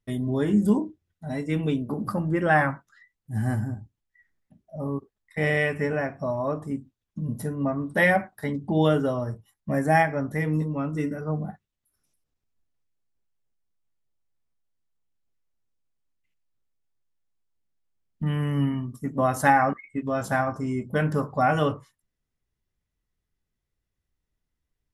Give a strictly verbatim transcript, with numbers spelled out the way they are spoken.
thầy muối giúp. Đấy, chứ mình cũng không biết làm. À, ok, thế là có thịt chưng mắm tép, canh cua rồi. Ngoài ra còn thêm những món gì nữa không ạ? Ừm, thịt bò xào, thịt bò xào thì quen thuộc quá rồi.